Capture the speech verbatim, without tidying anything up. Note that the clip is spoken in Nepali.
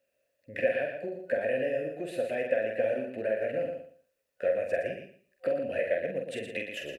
ग्राहकको कार्यालयहरूको सफाई तालिकाहरू पूरा गर्न कर्मचारी कम भएकाले म चिन्तित छु।